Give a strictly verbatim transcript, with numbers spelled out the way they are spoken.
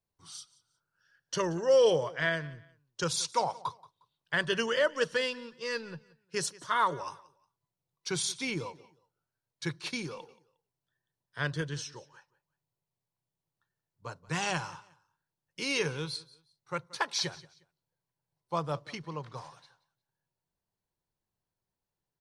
to roar and to stalk and to do everything in his power to steal, to kill, and to destroy. But there is protection for the people of God.